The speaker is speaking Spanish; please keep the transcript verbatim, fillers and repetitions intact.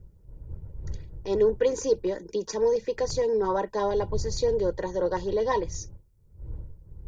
En un principio, dicha modificación no abarcaba la posesión de otras drogas ilegales.